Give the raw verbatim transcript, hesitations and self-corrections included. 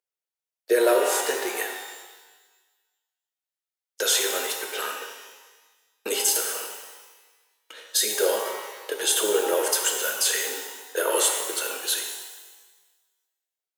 Der Lauf der Dinge. Das hier war nicht geplant. Nichts davon. Sie dort, der Pistolenlauf zwischen seinen Zähnen, der Ausdruck in seinem Gesicht.